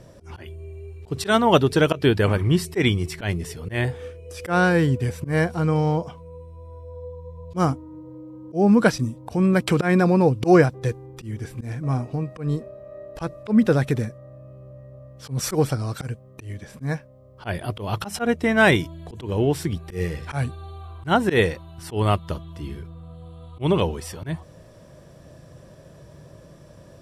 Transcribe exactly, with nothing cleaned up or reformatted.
はい。こちらの方がどちらかというとやっぱりミステリーに近いんですよね。近いですね。あの、まあ、大昔にこんな巨大なものをどうやってっていうですね、まあ本当にパッと見ただけでその凄さがわかるっていうですね。はい。あと明かされてないことが多すぎて、はい。なぜそうなったっていうものが多いですよね。